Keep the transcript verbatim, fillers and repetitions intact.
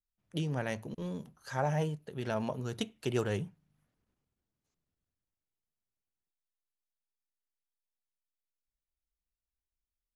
Đi ngoài này cũng khá là hay tại vì là mọi người thích cái điều đấy.